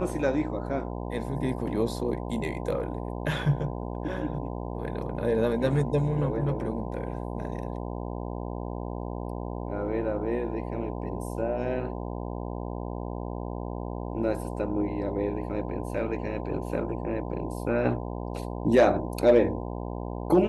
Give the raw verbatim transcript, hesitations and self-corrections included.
sí la dijo, ajá. Él fue el que dijo, yo soy inevitable. Bueno, bueno, a ver, dame, dame, dame una, bueno, una pregunta, a ver. Dale, dale. A ver, a ver, déjame pensar. No, esto está muy... A ver, déjame pensar, déjame pensar, déjame pensar. Ya, a ver. ¿Cómo